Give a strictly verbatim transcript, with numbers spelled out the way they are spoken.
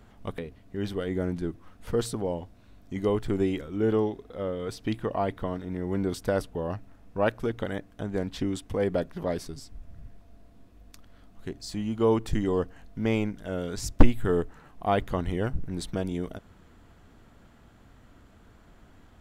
Okay, here's what you're gonna do. First of all, you go to the little uh, speaker icon in your Windows taskbar, right click on it, and then choose playback devices. Okay, so you go to your main uh, speaker icon here in this menu.